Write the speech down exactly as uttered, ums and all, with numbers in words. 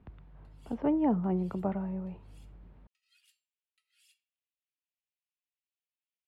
Позвони Алане Габараевой.